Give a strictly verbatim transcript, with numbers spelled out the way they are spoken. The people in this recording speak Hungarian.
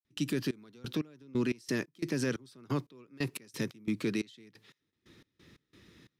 kikötő magyar tulajdonú része kétezer-huszonhattól megkezdheti működését.